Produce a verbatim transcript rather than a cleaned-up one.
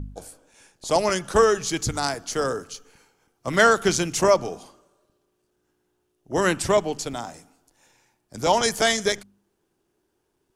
So I want to encourage you tonight, church. America's in trouble. We're in trouble tonight. And the only thing that